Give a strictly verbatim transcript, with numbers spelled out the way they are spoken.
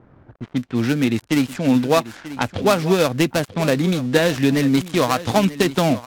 participe au jeu, mais les sélections ont le droit à trois joueurs dépassant la limite d'âge. Lionel Messi aura trente-sept ans.